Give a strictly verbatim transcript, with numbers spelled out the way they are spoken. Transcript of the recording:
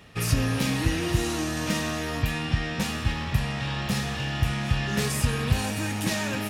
Listen, I forget